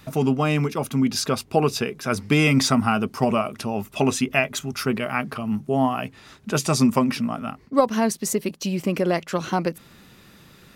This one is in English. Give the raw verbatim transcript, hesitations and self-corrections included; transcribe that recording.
For the way in which often we discuss politics as being somehow the product of policy X will trigger outcome Y, it just doesn't function like that. Rob, how specific do you think electoral habits